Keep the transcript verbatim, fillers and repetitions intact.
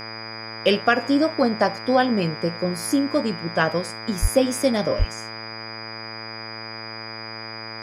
El partido cuenta actualmente con cinco diputados y seis senadores.